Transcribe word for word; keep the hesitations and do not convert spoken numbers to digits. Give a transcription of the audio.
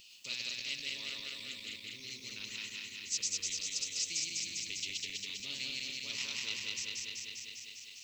But at the end of our argument, we really were not happy with some of the results of Steve. They just gave me money. Why not?